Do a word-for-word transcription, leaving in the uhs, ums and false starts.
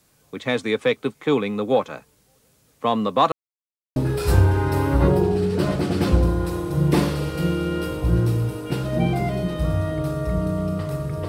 which has the effect of cooling the water. From the bottom